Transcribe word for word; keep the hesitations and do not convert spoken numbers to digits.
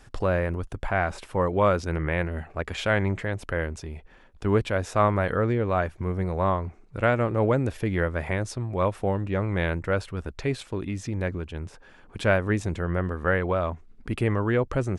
play and with the past, for it was, in a manner, like a shining transparency, through which I saw my earlier life moving along, that I don't know when the figure of a handsome, well-formed young man dressed with a tasteful, easy negligence, which I have reason to remember very well, became a real presence